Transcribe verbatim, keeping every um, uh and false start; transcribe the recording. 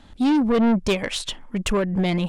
"You wouldn't darst," retorted Minnie.